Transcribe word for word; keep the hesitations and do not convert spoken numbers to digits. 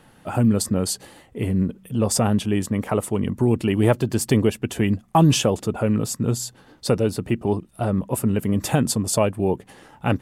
homelessness in Los Angeles and in California broadly, we have to distinguish between unsheltered homelessness, so those are people um, often living in tents on the sidewalk, and